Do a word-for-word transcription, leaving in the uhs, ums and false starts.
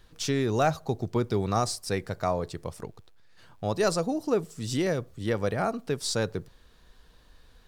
Чи легко купити у нас цей какао, типу, фрукт? От я загуглив, є, є варіанти, все, типу.